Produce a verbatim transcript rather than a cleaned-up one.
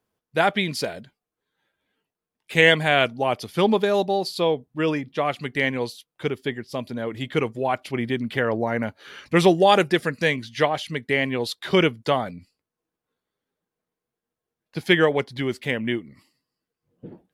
that being said, Cam had lots of film available, so really Josh McDaniels could have figured something out. He could have watched what he did in Carolina. There's a lot of different things Josh McDaniels could have done to figure out what to do with Cam Newton.